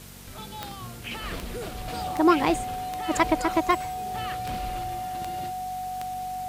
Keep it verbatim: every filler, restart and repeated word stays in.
Come on, guys. Attack, attack, attack.